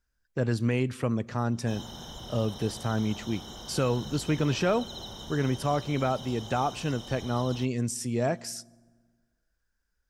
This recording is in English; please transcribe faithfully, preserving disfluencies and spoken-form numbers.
that is made from the content of this time each week. So this week on the show, we're going to be talking about the adoption of technology in C X.